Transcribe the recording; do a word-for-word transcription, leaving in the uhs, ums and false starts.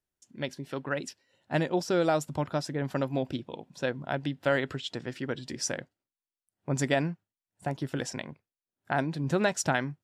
It makes me feel great. And it also allows the podcast to get in front of more people. So I'd be very appreciative if you were to do so. Once again, thank you for listening. And until next time,